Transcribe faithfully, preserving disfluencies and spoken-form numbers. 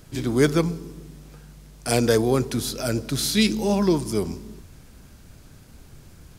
with them, and I want to and to see all of them